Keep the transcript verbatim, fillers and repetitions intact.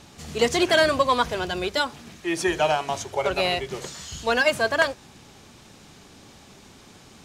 Y los choris tardan un poco más que el matambito. Y sí, tardan más sus cuarenta Porque, minutitos. Bueno, eso, tardan...